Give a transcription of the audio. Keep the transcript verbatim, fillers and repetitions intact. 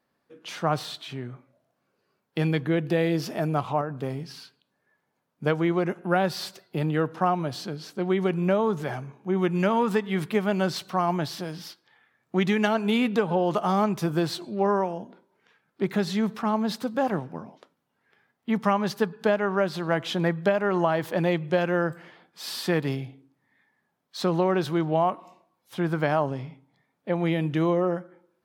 trust you in the good days and the hard days, that we would rest in your promises, that we would know them. We would know that you've given us promises. We do not need to hold on to this world because you've promised a better world. You promised a better resurrection, a better life, and a better city. So, Lord, as we walk through the valley and we endure